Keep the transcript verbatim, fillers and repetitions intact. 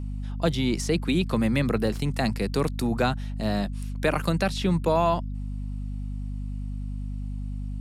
Oggi sei qui come membro del think tank Tortuga eh, per raccontarci un po'